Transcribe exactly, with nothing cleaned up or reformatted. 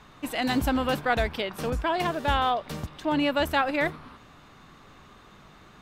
And then some of us brought our kids. So we probably have about twenty of us out here.